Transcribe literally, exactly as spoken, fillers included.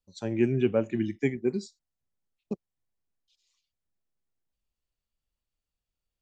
Sen gelince belki birlikte gideriz.